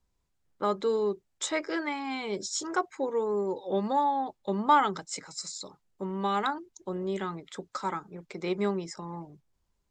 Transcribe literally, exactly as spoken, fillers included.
나도 최근에 싱가포르 어머, 엄마랑 같이 갔었어. 엄마랑 언니랑 조카랑 이렇게 네 명이서.